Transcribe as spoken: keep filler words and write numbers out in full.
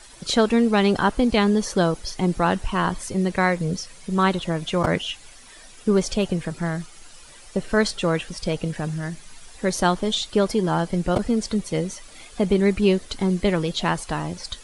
The children running up and down the slopes and broad paths in the gardens reminded her of George, who was taken from her. The first George was taken from her. Her selfish, guilty love in both instances had been rebuked and bitterly chastised.